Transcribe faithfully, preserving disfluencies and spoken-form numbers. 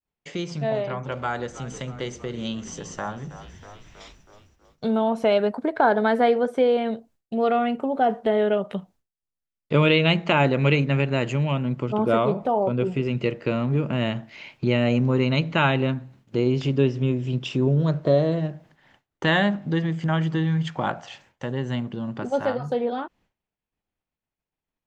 difícil encontrar um É. trabalho assim sem ter experiência, sabe? Nossa, é bem complicado. Mas aí você morou em que lugar da Europa? Eu morei na Itália, morei, na verdade, um ano em Nossa, que Portugal, quando top. eu fiz intercâmbio, é. E aí morei na Itália, desde dois mil e vinte e um até, até dois mil final de dois mil e vinte e quatro, até dezembro do ano E você passado. gostou de lá?